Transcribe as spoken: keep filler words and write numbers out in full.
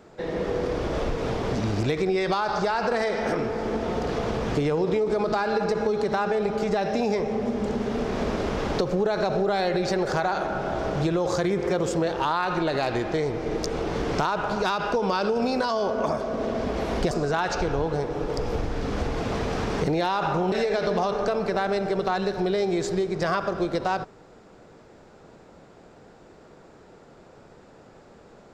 लेकिन ये बात याद रहे कि यहूदियों के मुताल्लिक जब कोई किताबें लिखी जाती हैं तो पूरा का पूरा एडिशन खरा ये लोग ख़रीद कर उसमें आग लगा देते हैं, तो आपकी आपको मालूम ही ना हो किस मिजाज के लोग हैं। यानी आप ढूंढिएगा तो बहुत कम किताबें इनके मुताल्लिक मिलेंगी, इसलिए कि जहाँ पर कोई किताब